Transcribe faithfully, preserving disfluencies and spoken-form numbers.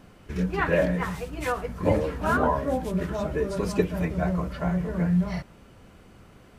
Today, call it tomorrow, give us some dates. Let's get the thing back on track, okay?